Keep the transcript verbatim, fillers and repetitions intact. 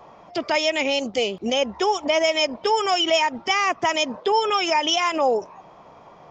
Esto está lleno de gente, Neptu- desde Neptuno y Lealtad hasta Neptuno y Galiano.